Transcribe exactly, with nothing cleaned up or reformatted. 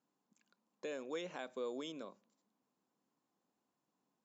Then we have a winner.